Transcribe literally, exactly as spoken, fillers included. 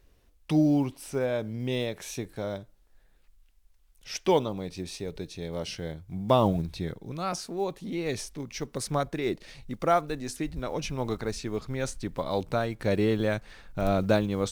Турция, Мексика. Что нам эти все вот эти ваши баунти? У нас вот есть тут что посмотреть. И правда, действительно, очень много красивых мест, типа Алтай, Карелия, Дальний Восток.